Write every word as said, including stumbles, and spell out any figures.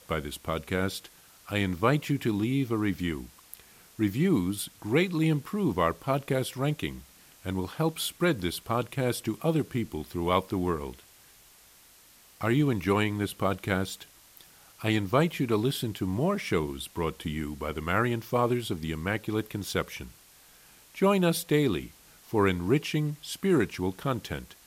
by this podcast, I invite you to leave a review. Reviews greatly improve our podcast ranking and will help spread this podcast to other people throughout the world. Are you enjoying this podcast? I invite you to listen to more shows brought to you by the Marian Fathers of the Immaculate Conception. Join us daily for enriching spiritual content